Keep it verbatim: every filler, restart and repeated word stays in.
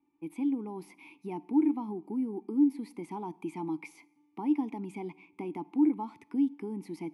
et tselluloos jääb purvahu kuju õõnsustes alati samaks. Paigaldamisel täidab purvaht kõik õõnsused